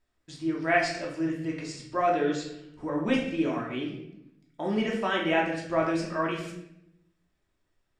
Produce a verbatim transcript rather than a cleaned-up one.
the arrest of Leviticus' brothers who are with the army, only to find out that his brothers have already